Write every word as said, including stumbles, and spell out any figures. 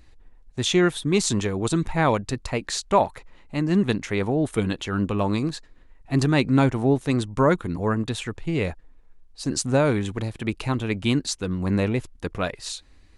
The sheriff's messenger was empowered to take stock and inventory of all furniture and belongings, and to make note of all things broken or in disrepair, since those would have to be counted against them when they left the place.